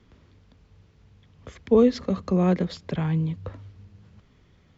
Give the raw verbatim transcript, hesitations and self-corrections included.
в поисках кладов странник